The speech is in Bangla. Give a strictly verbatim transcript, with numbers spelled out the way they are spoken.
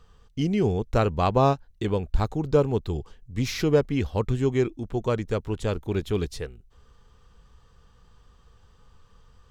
ইনিও তাঁর বাবা এবং ঠাকুরদার মতো বিশ্বব্যাপী হঠযোগের উপকারিতা প্রচার করে চলেছেন